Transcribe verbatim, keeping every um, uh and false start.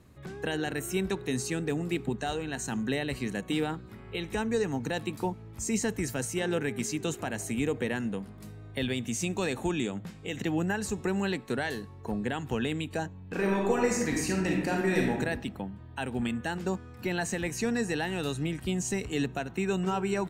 Tras la reciente obtención de un diputado en la Asamblea Legislativa, el Cambio Democrático sí satisfacía los requisitos para seguir operando. El veinticinco de julio, el Tribunal Supremo Electoral, con gran polémica, revocó la inscripción del Cambio Democrático, argumentando que en las elecciones del año dos mil quince el partido no había